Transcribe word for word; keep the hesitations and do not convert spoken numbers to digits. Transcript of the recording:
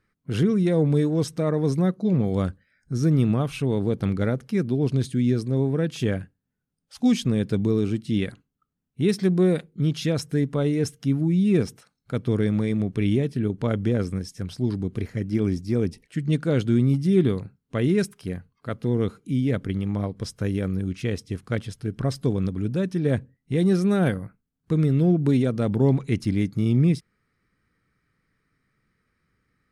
Жил я у моего старого знакомого, занимавшего в этом городке должность уездного врача. Скучно это было житие. Если бы не частые поездки в уезд, которые моему приятелю по обязанностям службы приходилось делать чуть не каждую неделю, поездки, в которых и я принимал постоянное участие в качестве простого наблюдателя, я не знаю, помянул бы я добром эти летние месяцы.